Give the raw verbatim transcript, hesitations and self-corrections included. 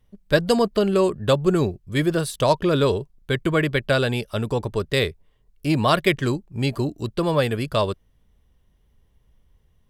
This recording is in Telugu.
పెద్ద మొత్తంలో డబ్బును వివిధ స్టాక్లలో పెట్టుబడి పెట్టాలని అనుకోకపోతే, ఈ మార్కెట్లు మీకు ఉత్తమమైనవి కావు.